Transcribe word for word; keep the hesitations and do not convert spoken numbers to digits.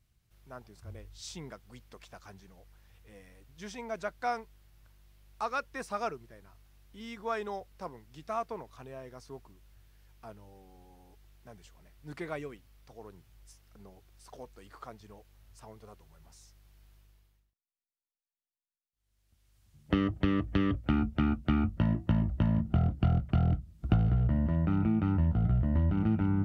なんていうんですかね、芯がグイッときた感じの、えー、重心が若干上がって下がるみたいないい具合の、多分ギターとの兼ね合いがすごくあのー、なんでしょうかね、抜けが良いところにあのスコッといく感じのサウンドだと思います。